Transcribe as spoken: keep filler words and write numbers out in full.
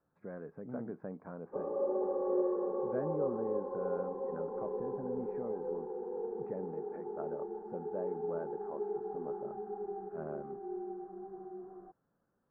Australia. It's exactly mm. the same kind of thing. Then you'll lose, uh, you know, the properties, and the insurers will generally pick that up, so they wear the cost for some of that. Um,